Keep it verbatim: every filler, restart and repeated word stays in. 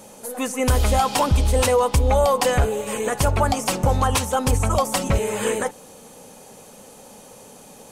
Sikuzi na chapwa nikichelewa kuoga, na chapwa nisipomaliza misosi.